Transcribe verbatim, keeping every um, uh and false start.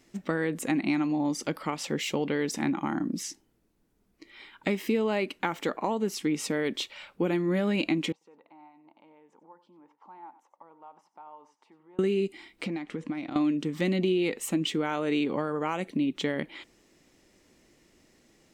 birds and animals across her shoulders and arms. I feel like after all this research, what I'm really interested in is working with plants or love spells to really connect with my own divinity, sensuality, or erotic nature,